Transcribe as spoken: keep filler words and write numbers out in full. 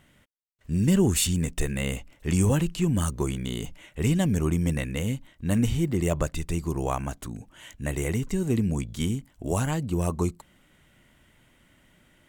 Nĩ rũcinĩ tene, riũa rĩkiuma ngũ-inĩ, rĩna mĩrũri mĩnene na nĩ hĩndĩ rĩambatĩte igũrũ wa matu, na rĩarĩte ũtheri mũingĩ wa rangi wa ngoikoni.